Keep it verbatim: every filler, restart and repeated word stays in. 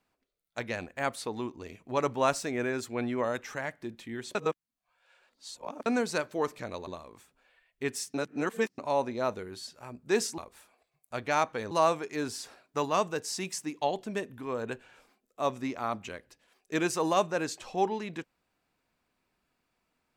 Again, absolutely. What a blessing it is when you are attracted to your spouse. So then there's that fourth kind of love. It's not all the others. Um, this love, agape love, is the love that seeks the ultimate good of the object. It is a love that is totally determined